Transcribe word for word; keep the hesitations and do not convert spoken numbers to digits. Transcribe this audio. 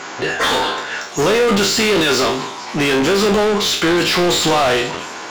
Laodiceanism, the invisible spiritual slide.